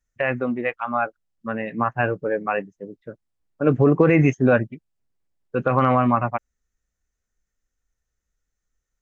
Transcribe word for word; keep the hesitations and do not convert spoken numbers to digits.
এটা একদম ডিরেক্ট আমার মানে মাথার উপরে মারি দিছে, বুঝছো? মানে ভুল করেই দিছিল আর কি। তো তখন আমার মাথা ফাটা।